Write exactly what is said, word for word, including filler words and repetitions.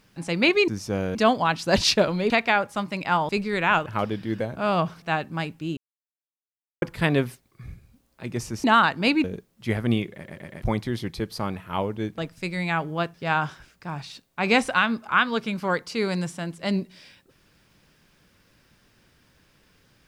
and say, maybe is, uh, don't watch that show. Maybe check out something else. Figure it out. How to do that? Oh, that might be. What kind of, I guess this... Not, maybe... Uh, do you have any uh, pointers or tips on how to... Like figuring out what, yeah, gosh. I guess I'm I'm looking for it too in the sense, and